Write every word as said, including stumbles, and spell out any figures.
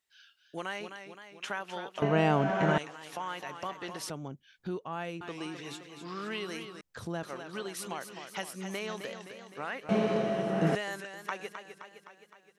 When I, when I, when I travel around and I find, I bump into someone who I believe is really clever, really smart, has nailed it, right? Then I get, I get, I get, I get, I get